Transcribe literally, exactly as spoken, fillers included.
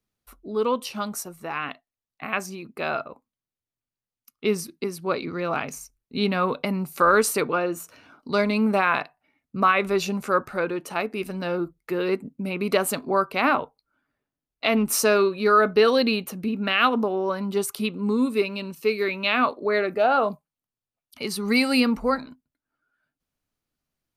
little chunks of that as you go is is what you realize. You know, and first it was learning that my vision for a prototype, even though good, maybe doesn't work out. And so your ability to be malleable and just keep moving and figuring out where to go is really important.